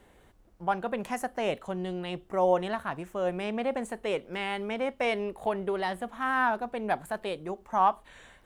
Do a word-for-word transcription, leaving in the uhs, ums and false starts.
บอลก็เป็นแค่สเตจคนหนึ่งในโปรนี่แหละค่ะพี่เฟิร์นไม่ไม่ได้เป็นสเตจแมนไม่ได้เป็นคนดูแลเสื้อผ้าแล้วก็เป็นแบบสเตจยุคพร็อพ